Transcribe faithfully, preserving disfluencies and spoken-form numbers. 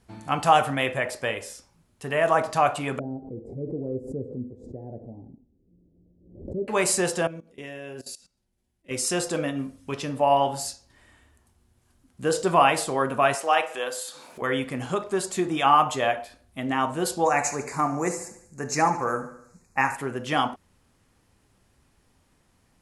I'm Todd from Apex Base. Today I'd like to talk to you about a takeaway system for static line. A takeaway system is a system in which involves this device or a device like this, where you can hook this to the object, and now this will actually come with the jumper after the jump.